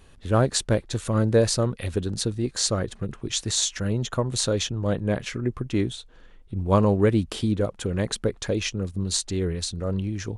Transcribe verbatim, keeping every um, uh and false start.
Did I expect to find there some evidence of the excitement which this strange conversation might naturally produce in one already keyed up to an expectation of the mysterious and unusual?